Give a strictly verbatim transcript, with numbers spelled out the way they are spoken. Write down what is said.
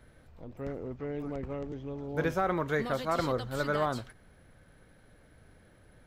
I'm repairing my garbage level one. There is armor, J-House, armor, level one.